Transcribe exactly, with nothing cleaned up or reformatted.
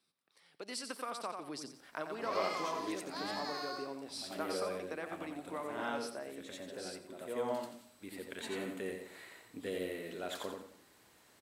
But this is the first type of wisdom, and we don't want to grow in this because I want to go beyond this. That's something that everybody will grow in on the stage. Vicepresidente de la Diputación, vicepresidente de las